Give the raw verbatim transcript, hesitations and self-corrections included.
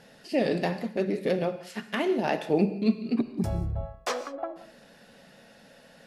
Schön, danke für die schöne Einleitung.